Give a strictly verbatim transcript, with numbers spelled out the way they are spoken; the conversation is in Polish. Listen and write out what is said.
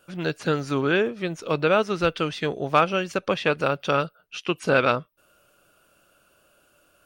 pewne cenzury, więc od razu zaczął się uważać za posiadacza sztucera.